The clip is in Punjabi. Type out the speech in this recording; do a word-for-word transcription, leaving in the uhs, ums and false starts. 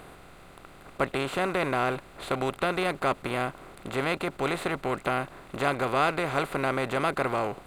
ਪਟੀਸ਼ਨ ਦੇ ਨਾਲ ਸਬੂਤਾਂ ਦੀਆਂ ਕਾਪੀਆਂ ਜਿਵੇਂ ਕਿ ਪੁਲਿਸ ਰਿਪੋਰਟਾਂ ਜਾਂ ਗਵਾਹ ਦੇ ਹਲਫ਼ਨਾਮੇ ਜਮ੍ਹਾਂ ਕਰਵਾਓ।